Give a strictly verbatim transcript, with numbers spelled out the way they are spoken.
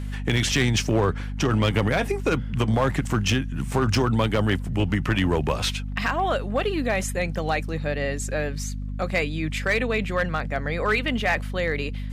in exchange for Jordan Montgomery. I think the, the market for for Jordan Montgomery will be pretty robust. How? What do you guys think the likelihood is of, okay, you trade away Jordan Montgomery or even Jack Flaherty,